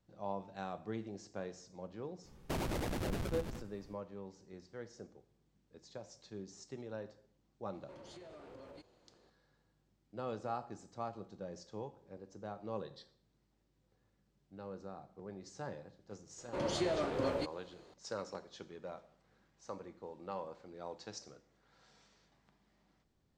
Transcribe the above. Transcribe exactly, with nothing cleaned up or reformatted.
of our breathing space modules. And the purpose of these modules is very simple. It's just to stimulate wonder. Noah's Ark is the title of today's talk, and it's about knowledge. Noah's Ark, but when you say it, it doesn't sound like it should be about knowledge. It sounds like it should be about somebody called Noah from the Old Testament.